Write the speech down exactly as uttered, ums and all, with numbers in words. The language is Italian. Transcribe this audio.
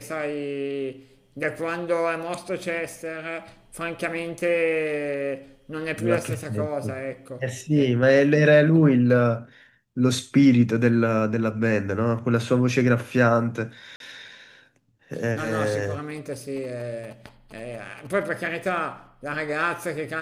sai, da quando è morto Chester, francamente non è più la stessa cosa, ecco. Eh sì, ma era lui il- lo spirito del- della band, no? Con la sua voce graffiante. No, no, Eh, sicuramente sì. eh, eh, poi per carità, la ragazza che